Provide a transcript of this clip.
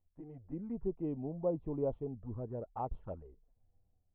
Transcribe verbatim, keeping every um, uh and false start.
তিনি দিল্লি থেকে মুম্বাই চলে আসেন দুই হাজার আট সালে।